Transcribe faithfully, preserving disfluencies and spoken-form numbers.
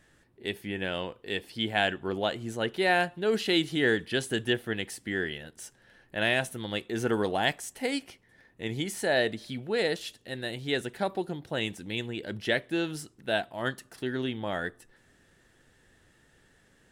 if, you know, if he had, rel- he's like, yeah, no shade here, just a different experience. And I asked him, I'm like, is it a relaxed take? And he said he wished, and that he has a couple complaints, mainly objectives that aren't clearly marked.